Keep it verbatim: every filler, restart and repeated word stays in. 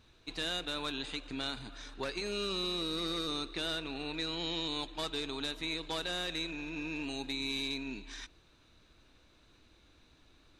الكتاب والحكمة وإن كانوا من قبل لفي ضلال مبين